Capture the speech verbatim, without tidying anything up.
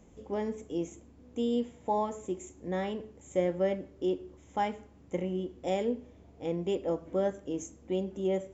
Sequence is T four six nine seven eight five three L and date of birth is twentieth